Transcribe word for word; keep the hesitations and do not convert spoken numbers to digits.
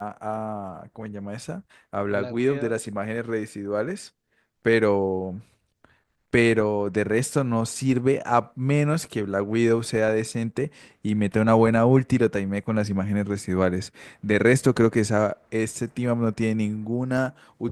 a, ¿cómo se llama esa? A A Black Black Widow de Widow. las imágenes residuales, pero, pero de resto no sirve a menos que Black Widow sea decente y meta una buena ulti y lo timee con las imágenes residuales. De resto creo que esa, este team up no tiene ninguna